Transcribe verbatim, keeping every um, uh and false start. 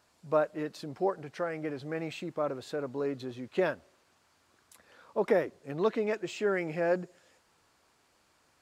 but it's important to try and get as many sheep out of a set of blades as you can. Okay, in looking at the shearing head,